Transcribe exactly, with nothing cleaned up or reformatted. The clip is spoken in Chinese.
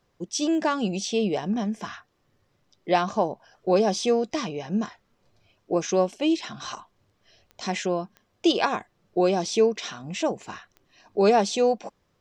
金刚瑜伽圆满法，然后我要修大圆满。我说非常好。他说第二，我要修长寿法，我要修